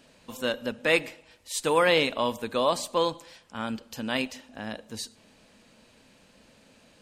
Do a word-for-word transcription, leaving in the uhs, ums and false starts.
of the, the big story of the gospel, and tonight uh, this